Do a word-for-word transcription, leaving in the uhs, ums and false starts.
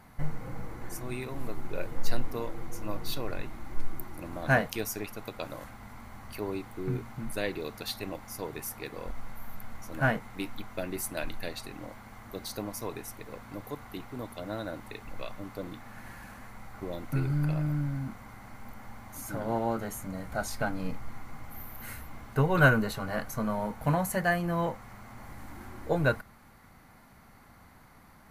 そういう音楽がちゃんとその将来そのまあ楽器をする人とかの教育材料としてもそうですけど、その一般リスナーに対してもどっちともそうですけど残っていくのかななんていうのが本当に不安というか。うーん、そうですね、確かにどうなるんでしょうね。そのこの世代の音楽